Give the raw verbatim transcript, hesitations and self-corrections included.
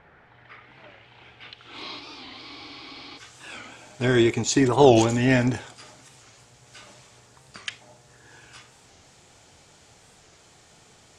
There you can see the hole in the end.